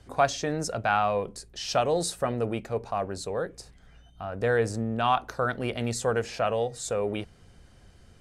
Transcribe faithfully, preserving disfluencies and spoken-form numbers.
Questions about shuttles from the We-Ko-Pa Resort. Uh, there is not currently any sort of shuttle, so we